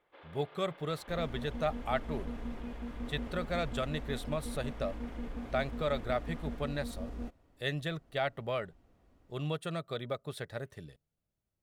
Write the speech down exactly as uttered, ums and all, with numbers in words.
Booker ପୁରସ୍କାର ବିଜେତା Atwood, ଚିତ୍ରକାର ଜନି କ୍ରିସ୍‌ମସ୍ ସହିତ ତାଙ୍କର ଗ୍ରାଫିକ୍ ଉପନ୍ୟାସ ଏଞ୍ଜେଲ୍ କ୍ୟାଟବର୍ଡ ଉନ୍ମୋଚନ କରିବାକୁ ସେଠାରେ ଥିଲେ ।